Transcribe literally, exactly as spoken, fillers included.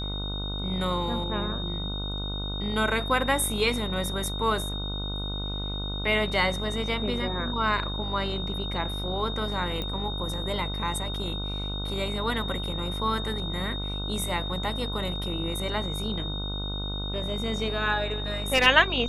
No, Ajá. no recuerda si eso no es su esposo. Pero ya después ella empieza Ya. como a, como a identificar fotos, a ver como cosas de la casa que, que ella dice, bueno, porque no hay fotos ni nada, y se da cuenta que con el que vive es el asesino. No sé si has llegado a ver una de esas. ¿Será la misma?